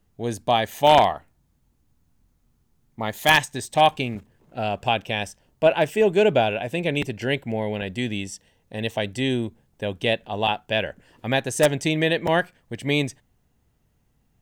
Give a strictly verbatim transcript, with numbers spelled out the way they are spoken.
was by far my fastest talking uh, podcast, but I feel good about it. I think I need to drink more when I do these, and if I do, they'll get a lot better. I'm at the seventeen minute mark, which means